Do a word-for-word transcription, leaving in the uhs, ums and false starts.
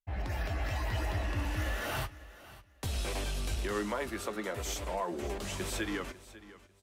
It reminds me of something out of Star Wars. It's City of...